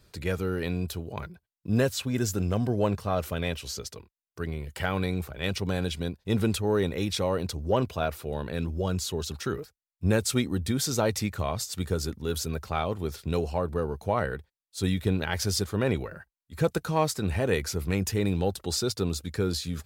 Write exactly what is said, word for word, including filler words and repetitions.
together into one. NetSuite is the number one cloud financial system, bringing accounting, financial management, inventory, and H R into one platform and one source of truth. NetSuite reduces I T costs because it lives in the cloud with no hardware required, so you can access it from anywhere. You cut the cost and headaches of maintaining multiple systems because you've